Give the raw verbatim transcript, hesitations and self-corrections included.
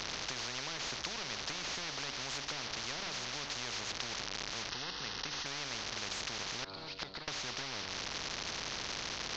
ты занимаешься турами, ты еще и, блядь, музыкант. Я раз в год езжу в тур. Ну, плотный, ты все время, блядь, в тур. Это уж как раз я понимаю.